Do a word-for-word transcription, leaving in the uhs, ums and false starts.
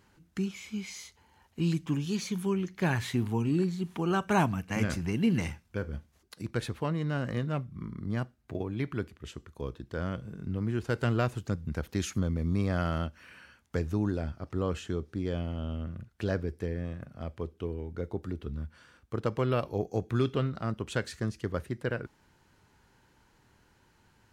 επίσης λειτουργεί συμβολικά, συμβολίζει πολλά πράγματα, έτσι ναι, δεν είναι? Βέβαια. Η Περσεφόνη είναι ένα, μια πολύπλοκη προσωπικότητα. Νομίζω θα ήταν λάθος να την ταυτίσουμε με μια παιδούλα απλώς η οποία κλέβεται από το κακό Πλούτονα. Πρώτα απ' όλα ο, ο Πλούτον, αν το ψάξει κανείς και βαθύτερα,